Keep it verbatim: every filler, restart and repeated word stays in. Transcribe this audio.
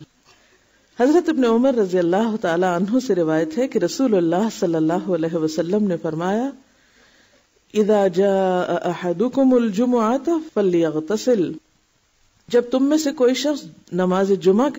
हजरत इब्न उमर रज़ियल्लाहु ताला अन्हु से रिवायत है कि रसूलुल्लाह सल्लल्लाहु अलैहि वसल्लम ने फरमाया, इदा जाअ अहदुकुमुल जुमुअत फल्यगतसिल, जब तुम में से कोई शख्स नमाज जुमा